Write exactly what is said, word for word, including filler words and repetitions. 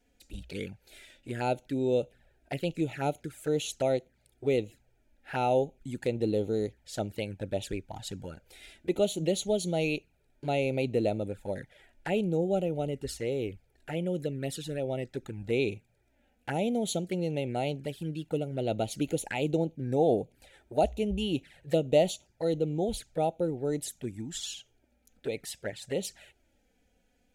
speaking. You have to, I think you have to first start with how you can deliver something the best way possible. Because this was my my my dilemma before. I know what I wanted to say. I know the message that I wanted to convey. I know something in my mind na hindi ko lang malabas because I don't know what can be the best or the most proper words to use to express this.